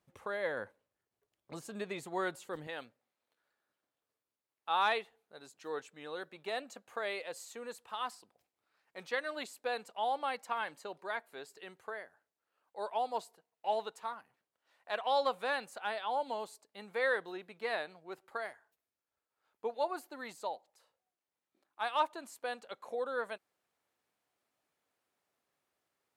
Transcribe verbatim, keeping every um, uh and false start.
prayer. Listen to these words from him. I, that is George Mueller, began to pray as soon as possible and generally spent all my time till breakfast in prayer, or almost all the time. At all events, I almost invariably began with prayer. But what was the result? I often spent a quarter of an